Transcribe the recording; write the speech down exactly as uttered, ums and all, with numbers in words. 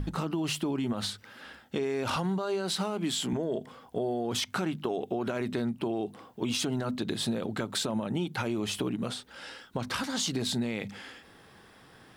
稼働しております。えー、販売やサービスもしっかりと代理店と一緒になってですね、お客様に対応しております。まあ、ただしですね、